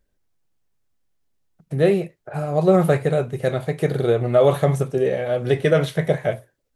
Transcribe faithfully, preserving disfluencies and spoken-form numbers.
ابتدائي آه والله ما فاكر قد كده، انا فاكر من اول خمسه ابتدائي، قبل كده مش فاكر حاجه.